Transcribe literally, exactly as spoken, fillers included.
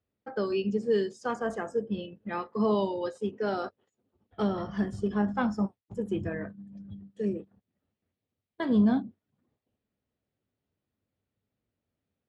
抖音就是刷刷小视频，然后过后我是一个呃很喜欢放松自己的人。对，那你呢？